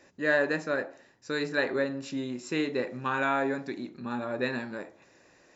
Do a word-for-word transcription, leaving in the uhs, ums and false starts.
ya that's what so it's like when she say that mala you want to eat mala then I'm like